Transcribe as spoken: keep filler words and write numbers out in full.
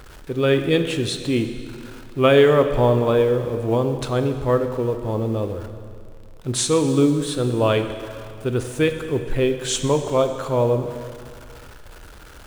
It lay inches deep, layer upon layer of one tiny particle upon another, and so loose and light that a thick, opaque, smoke-like column